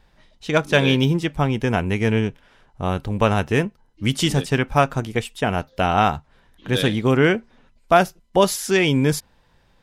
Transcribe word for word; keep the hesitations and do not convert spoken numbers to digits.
시각장애인이 네. 흰지팡이든 안내견을 어, 동반하든 위치 자체를 네. 파악하기가 쉽지 않았다. 그래서 네. 이거를 바, 버스에 있는